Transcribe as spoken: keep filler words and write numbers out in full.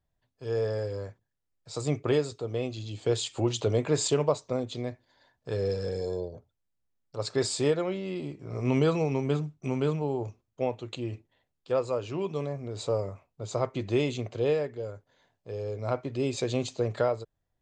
É, essas empresas também de, de fast food também cresceram bastante, né? É, elas cresceram e no mesmo, no mesmo, no mesmo ponto que, que elas ajudam, né? Nessa, nessa rapidez de entrega, é, na rapidez, se a gente está em casa.